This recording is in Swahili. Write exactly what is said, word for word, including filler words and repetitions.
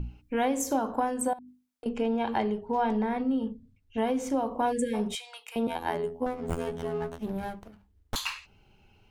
Rais wa kwanza nchini Kenya alikuwa nani? Rais wa kwanza nchini Kenya alikuwa Mzee Jomo Kenyatta.